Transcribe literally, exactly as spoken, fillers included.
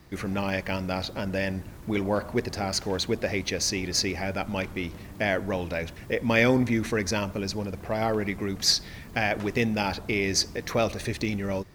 from N I A C on that, and then we'll work with the task force, with the H S C to see how that might be uh, rolled out. Uh, my own view, for example, is one of the priority groups uh, within that is twelve to fifteen year olds.